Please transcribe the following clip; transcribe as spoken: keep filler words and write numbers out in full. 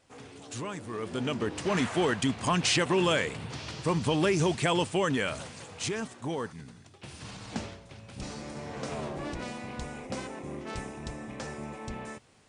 Driver of the number twenty-four DuPont Chevrolet, from Vallejo, California, Jeff Gordon.